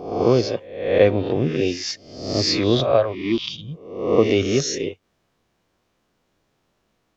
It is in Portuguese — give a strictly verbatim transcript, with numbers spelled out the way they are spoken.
coisa? Perguntou o inglês, ansioso para ouvir o que poderia ser.